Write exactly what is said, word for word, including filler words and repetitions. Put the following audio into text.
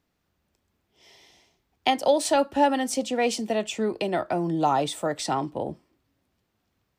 And also permanent situations that are true in our own lives, for example.